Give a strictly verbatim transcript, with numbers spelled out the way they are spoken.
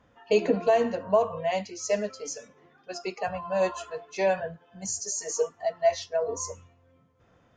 He complained that modern anti-Semitism was becoming merged with German mysticism and nationalism.